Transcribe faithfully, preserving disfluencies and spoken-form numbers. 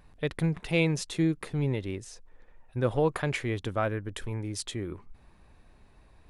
It contains two communities, and the whole country is divided between these two.